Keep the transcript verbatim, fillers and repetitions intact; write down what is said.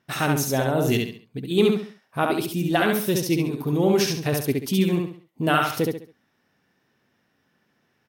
Hans-Werner Sinn. Mit ihm habe ich die langfristigen ökonomischen Perspektiven nach der